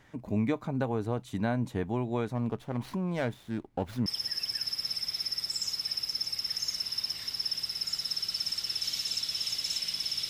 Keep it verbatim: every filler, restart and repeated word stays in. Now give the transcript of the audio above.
공격한다고 해서 지난 재보궐선거처럼 승리할 수 없습니다.